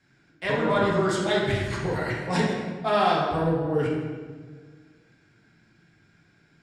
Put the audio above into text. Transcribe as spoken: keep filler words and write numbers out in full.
everybody versus white people. Like, uh,